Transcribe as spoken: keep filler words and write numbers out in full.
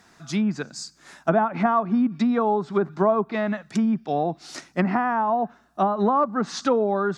Jesus, about how he deals with broken people and how uh, love restores